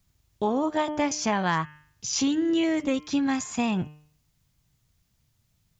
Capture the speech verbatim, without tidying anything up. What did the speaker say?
大型車は進入できません。